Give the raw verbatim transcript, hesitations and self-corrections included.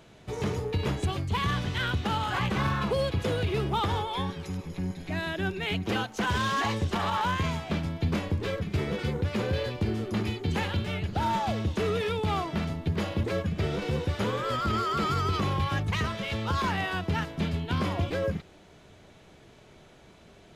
So tell me now, boy, right now, who do you want? Gotta make your choice, boy. Tell me who do you want? Oh, tell me, boy, I've got to know.